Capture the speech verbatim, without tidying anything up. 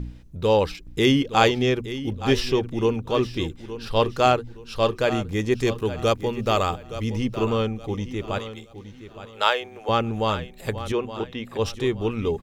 দশ এই আইনের উদ্দেশ্য পূরণকল্পে সরকার সরকারি গেজেটে প্রজ্ঞাপন দ্বারা বিধি প্রণয়ন করিতে পারিবে। নাইন ওয়ান ওয়ান একজন অতি কষ্টে বলল,